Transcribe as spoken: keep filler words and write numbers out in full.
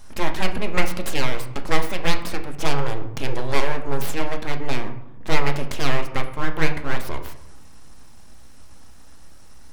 The accompanied musketeers, a closely ranked troop of gentlemen, came the litter of Monsieur le Cardinal, drawn like a carriage by four bright horses.